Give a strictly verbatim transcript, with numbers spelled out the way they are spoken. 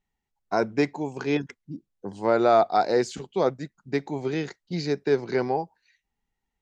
à découvrir, qui- voilà, à- et surtout à dé- découvrir qui j'étais vraiment